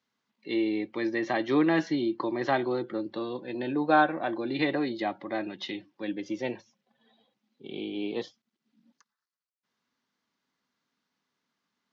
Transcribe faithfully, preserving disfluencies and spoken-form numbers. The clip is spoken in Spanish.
eh, pues desayunas y comes algo de pronto en el lugar, algo ligero y ya por la noche vuelves y cenas. Eh, es,